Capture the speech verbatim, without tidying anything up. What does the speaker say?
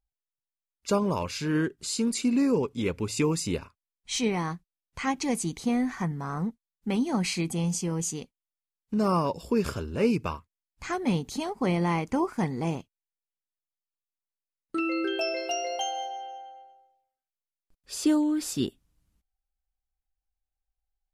张老师星期六也不休息啊？是啊，他这几天很忙，没有时间休息。那会很累吧？他每天回来都很累。休息。